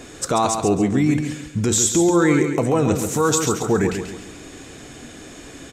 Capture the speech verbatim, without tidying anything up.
Gospel, we read the story of one of the first recorded